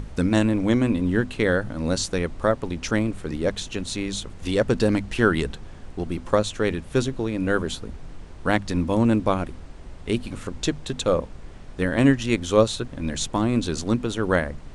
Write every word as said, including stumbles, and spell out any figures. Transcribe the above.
The men and women in your care, unless they have properly trained for the exigencies of the epidemic period, will be prostrated physically and nervously, racked in bone and body, aching from tip to toe, their energy exhausted and their spines as limp as a rag.